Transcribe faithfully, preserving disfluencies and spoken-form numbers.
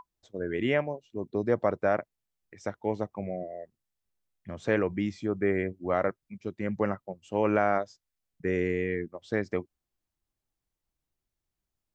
o deberíamos los dos de apartar esas cosas como, no sé, los vicios de jugar mucho tiempo en las consolas, de, no sé, de